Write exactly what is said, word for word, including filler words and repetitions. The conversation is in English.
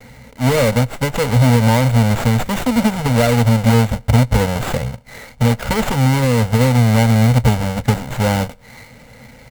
Yeah, that's, that's what he reminds me of the scene, especially because of the way that he deals with people in the scene. You know, Chris and Mia avoiding running into people because it's like,